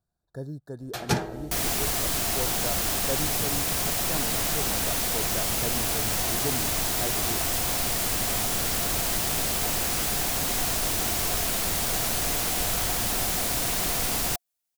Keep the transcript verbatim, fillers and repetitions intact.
ꯀꯔꯤ ꯀꯔꯤ ꯑꯅꯥ ꯑꯌꯦꯛ ꯄꯣꯠꯇ ꯀꯔꯤ ꯀꯔꯤ ꯍꯛꯆꯥꯡ ꯉꯥꯛꯊꯣꯛꯅꯕ ꯄꯣꯠꯇ ꯀꯔꯤ ꯀꯔꯤ ꯁꯤꯖꯤꯟꯅꯩ ꯍꯥꯏꯕꯗꯨ